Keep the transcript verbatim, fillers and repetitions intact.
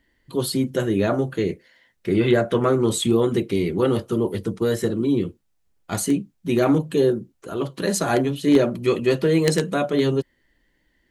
cositas, digamos, que, que ellos ya toman noción de que, bueno, esto, no, esto puede ser mío. Así, digamos que a los tres años, sí, ya- yo, yo estoy en esa etapa.